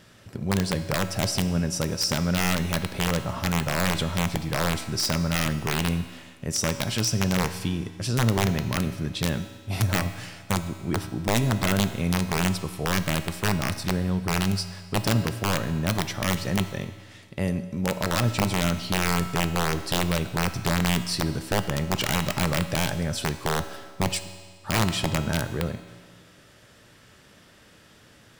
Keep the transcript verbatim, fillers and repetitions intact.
when there's like bell testing, when it's like a seminar and you have to pay like one hundred dollars or one hundred fifty dollars for the seminar and grading, it's like, that's just like another fee. That's just another way to make money for the gym, you know? Like, we, we have done annual gradings before, but I prefer not to do annual gradings. We've done it before and never charged anything. And a lot of gyms around here, they will do like, we have to donate to the food bank, which I, I like that. I think that's really cool, which probably should have done that, really.